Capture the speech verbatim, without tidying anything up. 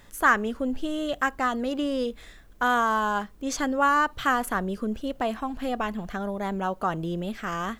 สามีคุณพี่อาการไม่ดีดิฉันว่าพาสามีคุณพี่ไปห้องพยาบาลของทางโรงแรมเราก่อนดีไหมคะ